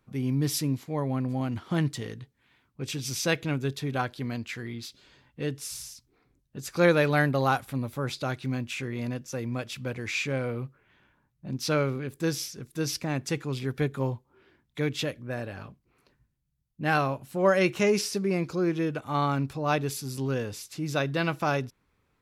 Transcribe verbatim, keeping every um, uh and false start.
the Missing four one one Hunted, which is the second of the two documentaries. It's it's clear they learned a lot from the first documentary, and it's a much better show. And so if this if this kind of tickles your pickle, go check that out. Now, for a case to be included on Paulides' list, he's identified